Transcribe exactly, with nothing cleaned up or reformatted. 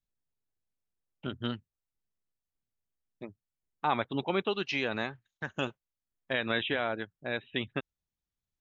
Uhum. Sim. Ah, mas tu não come todo dia, né? É, não é diário. É, sim.